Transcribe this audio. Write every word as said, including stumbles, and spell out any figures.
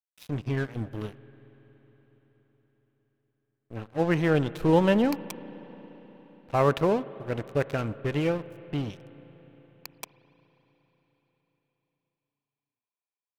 in here in blue. Now over here in the tool menu, power tool, we're going to click on video feed.